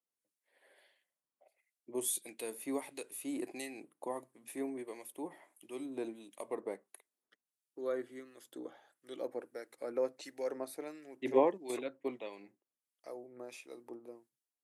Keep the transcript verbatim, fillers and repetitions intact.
بص، انت في واحدة في اتنين كوعك فيهم بيبقى مفتوح، دول الابر باك. واي فيهم مفتوح، دول ابر باك. اه اللي هو التي بار مثلا دي والتروب. بار ولات بول داون. او ماشي البول داون.